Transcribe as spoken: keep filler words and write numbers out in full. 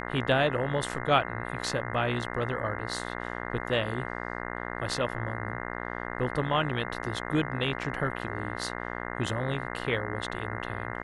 He died almost forgotten except by his brother artists, but they, myself among them, built a monument to this good-natured Hercules, whose only care was to entertain.